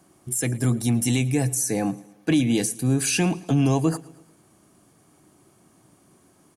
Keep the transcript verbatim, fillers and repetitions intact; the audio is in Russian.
к другим делегациям, приветствовавшим новых